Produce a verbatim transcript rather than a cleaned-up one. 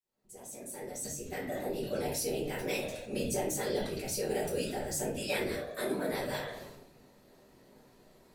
Sense necessitat de tenir connexió a internet mitjançant l'aplicació gratuïta de Santillana anomenada